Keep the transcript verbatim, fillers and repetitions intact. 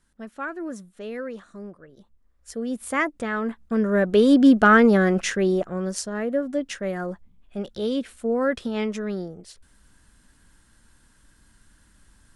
My father was very hungry, so he sat down under a baby banyan tree on the side of the trail and ate four tangerines.